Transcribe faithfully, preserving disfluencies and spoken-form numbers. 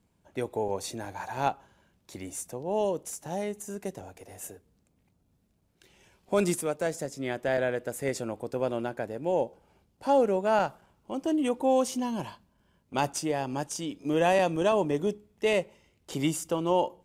旅行をしながらキリストを伝え続けたわけです。本日私たちに与えられた聖書の言葉の中でも、パウロが本当に旅行をしながら町や町、村や村を巡ってキリストの